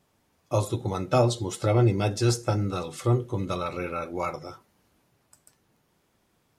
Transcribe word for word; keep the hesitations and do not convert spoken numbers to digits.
Els documentals mostraven imatges tant del front com de la rereguarda.